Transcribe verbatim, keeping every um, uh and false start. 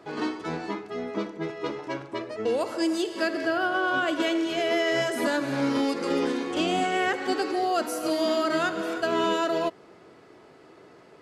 Ох, никогда я не забуду этот год сорок второй.